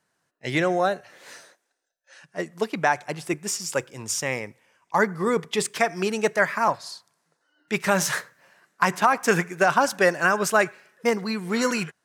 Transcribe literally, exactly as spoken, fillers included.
And you know what? I, looking back, I just think this is like insane. Our group just kept meeting at their house because I talked to the, the husband and I was like, man, we really